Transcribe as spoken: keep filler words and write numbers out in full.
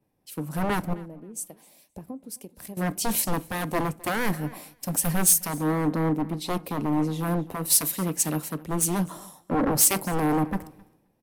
Il faut vraiment être minimaliste. Par contre, tout ce qui est préventif n'est pas délétère, tant que ça reste dans, dans des budgets que les jeunes peuvent s'offrir et que ça leur fait plaisir. On, on sait qu'on a un impact